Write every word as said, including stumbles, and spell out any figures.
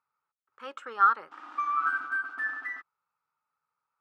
patriotic.